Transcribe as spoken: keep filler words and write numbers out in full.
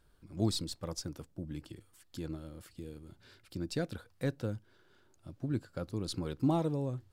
восемьдесят процентов публики в, кино, в, в кинотеатрах — это публика, которая смотрит Марвела,